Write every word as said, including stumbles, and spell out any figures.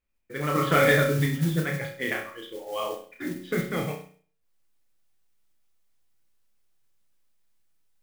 Tengo una personalidad de inclusión en castellano, es como wow.